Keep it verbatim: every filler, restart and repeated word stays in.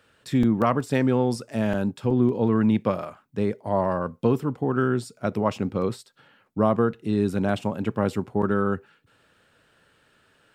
to Robert Samuels and Tolu Olorunipa. They are both reporters at the Washington Post. Robert is a national enterprise reporter.